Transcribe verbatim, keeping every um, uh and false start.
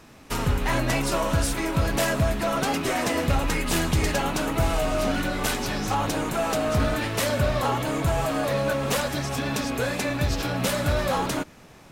And they told us we were never gonna get it, but we took it on the road, on the road, on the road, in the projects till it's begging instrumental.